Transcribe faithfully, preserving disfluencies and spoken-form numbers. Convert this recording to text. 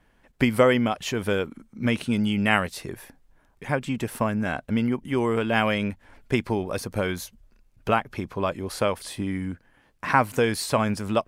be very much of a making a new narrative. How do you define that? I mean, you're, you're allowing people, I suppose, black people like yourself, to have those signs of